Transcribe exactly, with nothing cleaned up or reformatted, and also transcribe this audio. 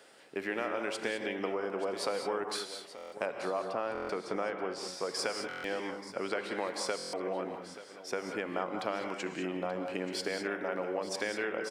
If you're not understanding the way the website works at drop time, so tonight was like seven p.m. It was actually more like seven oh one, seven p.m. Mountain Time, which would be nine p.m. standard, nine oh one standard. I